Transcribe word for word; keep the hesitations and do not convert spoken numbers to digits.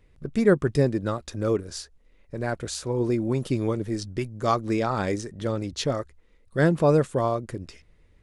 But Peter pretended not to notice, and after slowly winking one of his big goggly eyes at Johnny Chuck, Grandfather Frog continued.